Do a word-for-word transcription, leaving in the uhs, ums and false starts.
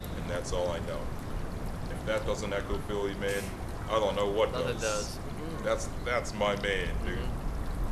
And that's all I know. If that doesn't echo Philly, man, I don't know what does. Nothing does. Mm-hmm. That's that's my man, dude. Mm-hmm.